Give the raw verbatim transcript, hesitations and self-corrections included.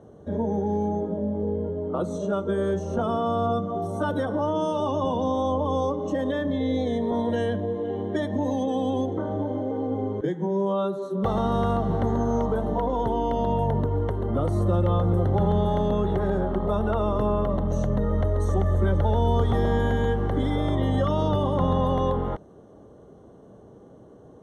از شب شب صده ها که نمیمونه، بگو بگو از محبوبه ها نسترن های بنفش، سفره های